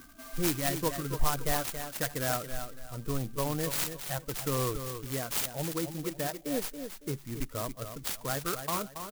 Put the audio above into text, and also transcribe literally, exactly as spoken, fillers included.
Hey guys, welcome to the podcast. Check it out. I'm doing bonus episodes. Yes, the only way you can get that is if you become a subscriber on